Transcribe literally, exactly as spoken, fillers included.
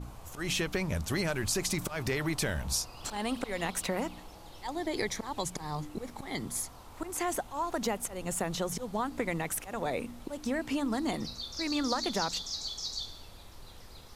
Free shipping and three hundred sixty-five day returns. Planning for your next trip? Elevate your travel style with Quince. Quince has all the jet-setting essentials you'll want for your next getaway, like European linen, premium luggage options.